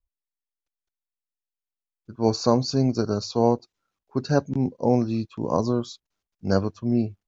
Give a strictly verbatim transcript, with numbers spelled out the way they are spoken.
It was something that I thought could happen only to others, never to me.